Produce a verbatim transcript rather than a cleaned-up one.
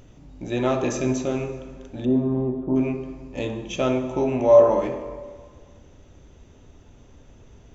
Zena Tessensohn, Lim Nee Soon and Chan Kum Wah Roy.